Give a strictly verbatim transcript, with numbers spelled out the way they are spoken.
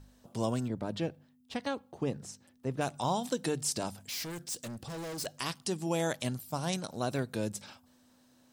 Blowing your budget? Check out Quince. They've got all the good stuff, shirts and polos, activewear, and fine leather goods,